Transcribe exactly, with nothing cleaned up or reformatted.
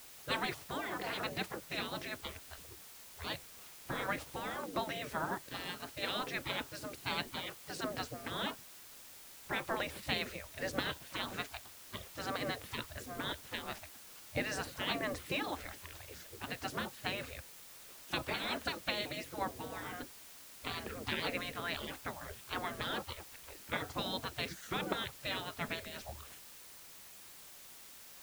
The Reformed have a different theology of baptism, right? For a Reformed believer, uh, the theology of baptism said baptism does not properly save you. It is not salvific. Baptism in itself is not salvific. It is a sign and seal of your salvation, but it does not save you. So parents of babies who are born and who died immediately afterwards and were not baptized are told that they should not feel that their baby is lost.